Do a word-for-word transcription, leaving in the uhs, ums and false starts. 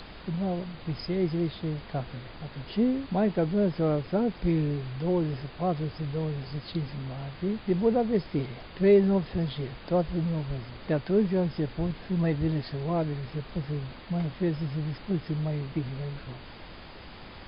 כמו P C H liście kafy. Atunci, Maica Dânsă a lăsat pe douăzeci și patru douăzeci și cinci martie de Budapestire. Trei nopți în șir, toate nu au văzut. De atunci a început să mai vină și oameni, a început să manifeste, să discuții mai bine, mai ușor.